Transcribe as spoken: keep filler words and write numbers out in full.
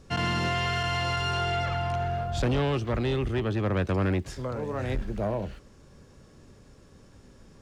Senyors Bernils, Ribas i Barbeta, bona nit. Bona nit, què tal?